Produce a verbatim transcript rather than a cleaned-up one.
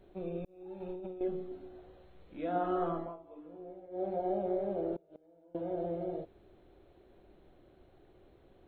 يا مظلوم